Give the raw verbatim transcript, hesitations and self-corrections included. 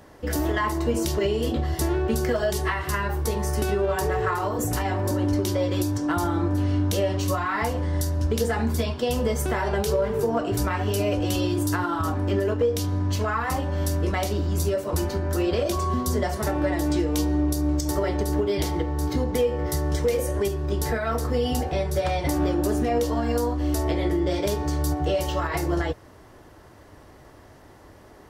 Flat twist braid, because I have things to do around the house. I am going to let it um, air dry, because I'm thinking the style I'm going for, if my hair is um, a little bit dry, it might be easier for me to braid it. So that's what I'm gonna do. I'm going to put it in the two big twists with the curl cream and then the rosemary oil, and then let it air dry while I